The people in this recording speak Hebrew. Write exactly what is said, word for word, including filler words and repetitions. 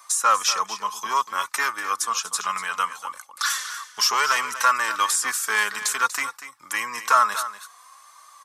צו ושעבוד מלכויות, מעכב ויהי רצון שיצא לנו מידם וכו'. הוא שואל האם ניתן להוסיף לתפילתי, ואם ניתן,